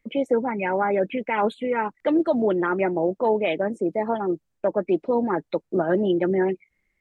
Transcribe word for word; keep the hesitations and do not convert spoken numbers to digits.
住小朋友啊，又住教書啊，咁個門檻又冇高嘅嗰陣時，即係可能讀個 diploma 讀兩年咁樣。